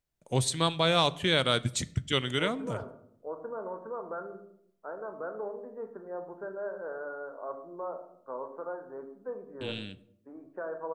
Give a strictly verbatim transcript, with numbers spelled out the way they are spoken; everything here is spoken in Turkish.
Osimhen bayağı atıyor herhalde. Çıktıkça onu görüyorum da. Osimhen. Osimhen, Osimhen ben aynen ben de onu diyecektim ya bu sene e, aslında Galatasaray zevkli de gidiyor. Hmm. Bir iki ay falan